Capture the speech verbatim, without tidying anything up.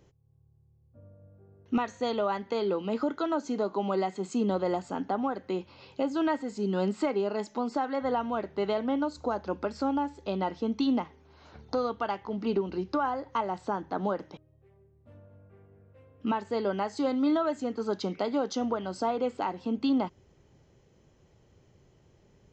Marcelo Antelo, mejor conocido como el asesino de la Santa Muerte, es un asesino en serie responsable de la muerte de al menos cuatro personas en Argentina, todo para cumplir un ritual a la Santa Muerte. Marcelo nació en mil novecientos ochenta y ocho en Buenos Aires, Argentina.